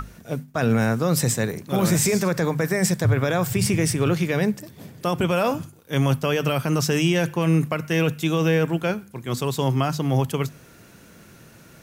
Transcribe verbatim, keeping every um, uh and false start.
Palma, don César, ¿cómo bueno, se siente por esta competencia? ¿Está preparado física y psicológicamente? Estamos preparados, hemos estado ya trabajando hace días con parte de los chicos de Ruca, porque nosotros somos más, somos ocho personas